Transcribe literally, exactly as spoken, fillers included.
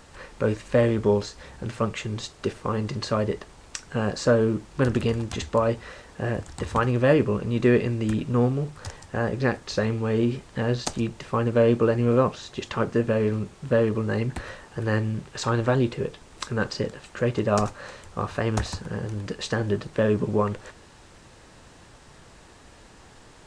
both variables and functions defined inside it. Uh, so I'm going to begin just by uh, defining a variable, and you do it in the normal uh, exact same way as you define a variable anywhere else. Just type the vari variable name and then assign a value to it, and that's it. I've created our, our famous and standard variable one.